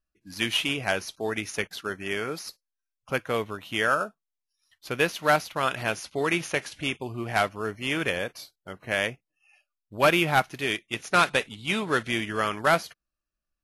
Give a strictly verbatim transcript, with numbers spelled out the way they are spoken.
Zushi has forty-six reviews. Click over here. So this restaurant has forty-six people who have reviewed it, okay? What do you have to do? It's not that you review your own restaurant.